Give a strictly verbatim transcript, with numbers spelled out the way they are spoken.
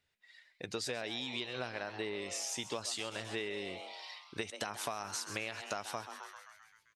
Entonces ahí vienen las grandes situaciones de, de estafas, mega estafas